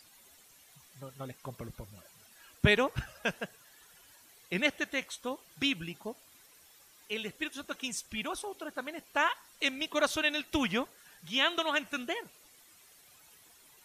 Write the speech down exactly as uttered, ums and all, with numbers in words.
no, no les compro los postmodernos. Pero en este texto bíblico, el Espíritu Santo que inspiró a esos autores también está en mi corazón, en el tuyo, guiándonos a entender.